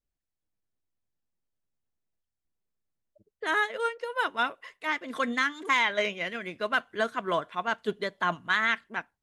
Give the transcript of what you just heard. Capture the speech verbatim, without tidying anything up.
ใช่อ้วนก็แบบว่ากลายเป็นคนนั่งแทนเลยอย่างเงี้ยเดี๋ยวนี้ก็แบบเลิกขับรถเพราะแบบจุดเดือดต่ำมากแบบ